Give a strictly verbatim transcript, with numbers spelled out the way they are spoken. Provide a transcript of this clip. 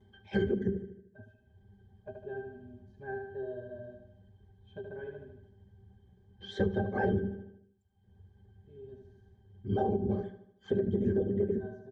حلو كده. افلام سمعت شاتر ايلاند. شاتر ايلاند؟ لا والله، فيلم جميل قوي جميل.